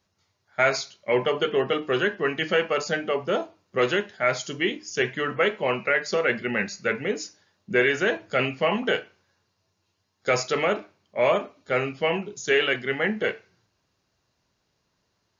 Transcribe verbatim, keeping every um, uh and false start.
has, out of the total project, twenty-five percent of the project has to be secured by contracts or agreements. That means there is a confirmed customer or confirmed sale agreement